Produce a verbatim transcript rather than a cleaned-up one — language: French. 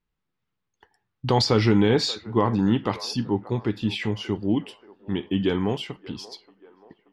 Dans sa jeunesse, Guardini participe aux compétitions sur route, mais également sur piste.